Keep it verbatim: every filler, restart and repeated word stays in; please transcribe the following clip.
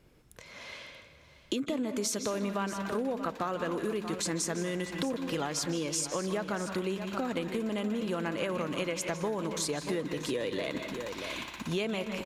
Internetissä toimivan ruokapalveluyrityksensä myynyt turkkilaismies on jakanut yli kaksikymmentä miljoonan euron edestä bonuksia työntekijöilleen. Yemek